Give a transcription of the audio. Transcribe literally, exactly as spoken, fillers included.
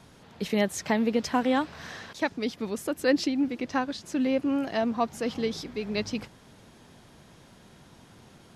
Ich bin jetzt kein Vegetarier. Ich habe mich bewusst dazu entschieden, vegetarisch zu leben, ähm, hauptsächlich wegen der Tierquälerei.